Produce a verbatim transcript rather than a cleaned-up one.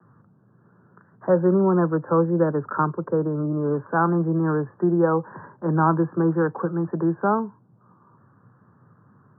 Has anyone ever told you that it's complicated and you need a sound engineer, a studio, and all this major equipment to do so?